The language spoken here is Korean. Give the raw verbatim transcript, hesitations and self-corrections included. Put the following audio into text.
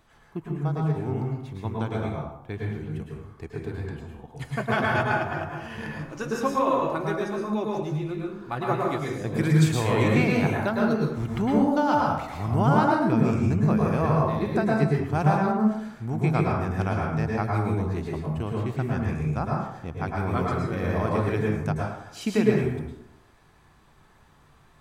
그 중간에 좋은 징검다리가 될 수도 있죠. 대표 때 되는 거. 어쨌든 선거 당대표 선거 분위기는 많이 바뀌겠어요. 그렇죠. 이게 약간 구도가 변화하는 면이 있는 거예요. 일단 이제 두 사람은 무게가 있는 사람인데 박용훈은 이제 협조 시사면회인가? 예, 박용훈은 어제 그랬습니다. 시대를